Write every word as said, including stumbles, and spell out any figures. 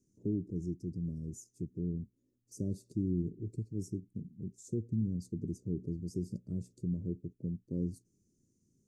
roupas e tudo mais. Tipo, você acha que... O que é que você... Sua opinião sobre as roupas? Você acha que uma roupa compôs